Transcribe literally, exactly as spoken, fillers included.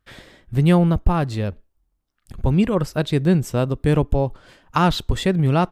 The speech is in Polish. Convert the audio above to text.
w nią napadzie. Po Mirror's Edge jeden dopiero po aż po siedmiu latach